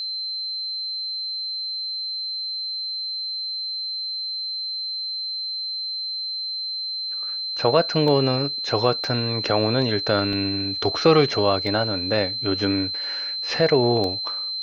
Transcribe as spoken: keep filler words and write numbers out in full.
저 같은 거는, 저 같은 경우는 일단 독서를 좋아하긴 하는데 요즘 새로